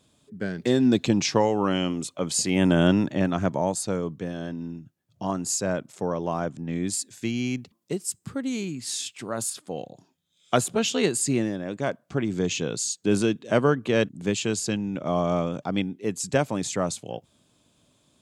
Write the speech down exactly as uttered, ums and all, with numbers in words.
been in the control rooms of C N N, and I have also been on set for a live news feed. It's pretty stressful, especially at C N N. It got pretty vicious. Does it ever get vicious? And uh, I mean, it's definitely stressful.